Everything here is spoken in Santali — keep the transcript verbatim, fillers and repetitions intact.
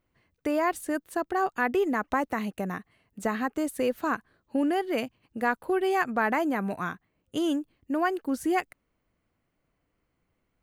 ᱛᱮᱭᱟᱨ ᱥᱟᱹᱛ ᱥᱟᱯᱲᱟᱣ ᱟᱹᱰᱤ ᱱᱟᱯᱟᱭ ᱛᱟᱦᱮᱸ ᱠᱟᱱᱟ, ᱡᱟᱦᱟᱸᱛᱮ ᱥᱮᱯᱷᱼᱟᱜ ᱦᱩᱱᱟᱹᱨ ᱨᱮ ᱜᱟᱹᱠᱷᱩᱲ ᱨᱮᱭᱟᱜ ᱵᱟᱰᱟᱭ ᱧᱟᱢᱚᱜᱼᱟ ᱾ ᱤᱧ ᱱᱚᱶᱟᱧ ᱠᱩᱥᱤᱭᱟᱜ